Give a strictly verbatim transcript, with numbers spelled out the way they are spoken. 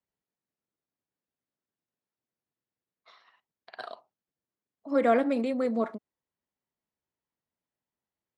Ờ. Hồi đó là mình đi mười một